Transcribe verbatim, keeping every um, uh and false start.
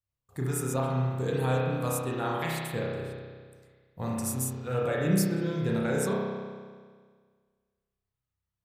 gewisse Sachen beinhalten, was den Namen rechtfertigt. Und das ist äh, bei Lebensmitteln generell so.